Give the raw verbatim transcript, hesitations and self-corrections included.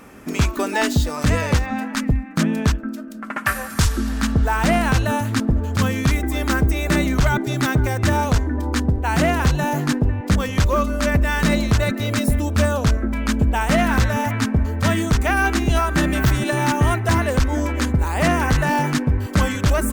Me connection, yeah. La hey ala, when you eating my thing and you rapping my kettle. La hey ala, when you go red down and you making me stupid. La hey ala, when you carry me up, make me feel like I want to move. La hey ala, when you twist